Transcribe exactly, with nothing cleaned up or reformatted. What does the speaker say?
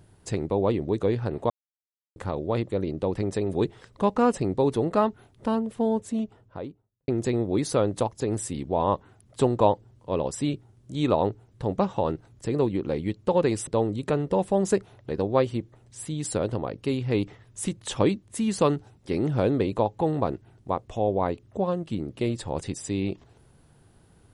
情報委員會舉行關於全球威脅嘅年度聽證會，國家情報總監丹科茲喺聽證會上作證時話：中國、俄羅斯、伊朗同北韓整到越嚟越多地動以更多方式嚟到威脅思想同埋機器，竊取資訊，影響美國公民或破壞關鍵基礎設施。